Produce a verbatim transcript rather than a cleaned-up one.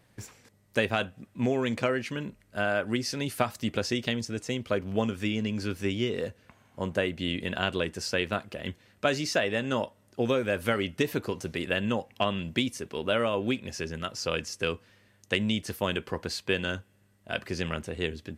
They've had more encouragement uh, recently. Faf du Plessis came into the team, played one of the innings of the year on debut in Adelaide to save that game. But as you say, they're not, although they're very difficult to beat, they're not unbeatable. There are weaknesses in that side still. They need to find a proper spinner uh, because Imran Tahir has been